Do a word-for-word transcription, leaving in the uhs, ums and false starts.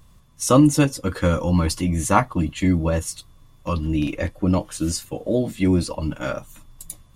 Sunsets occur almost exactly due west on the equinoxes for all viewers on Earth.